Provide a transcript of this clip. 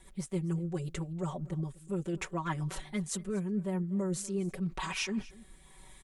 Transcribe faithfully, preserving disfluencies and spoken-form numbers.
Is there no way to rob them of further triumph and spurn their mercy and compassion?